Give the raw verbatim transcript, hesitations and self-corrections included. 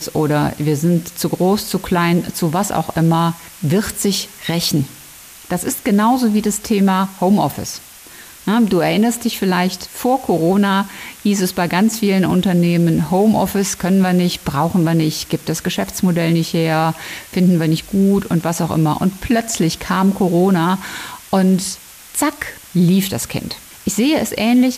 oder wir sind zu groß, zu klein, zu was auch immer, wird sich rächen. Das ist genauso wie das Thema Homeoffice. Du erinnerst dich vielleicht, vor Corona hieß es bei ganz vielen Unternehmen, Homeoffice können wir nicht, brauchen wir nicht, gibt das Geschäftsmodell nicht her, finden wir nicht gut und was auch immer. Und plötzlich kam Corona und zack, lief das Kind. Ich sehe es ähnlich.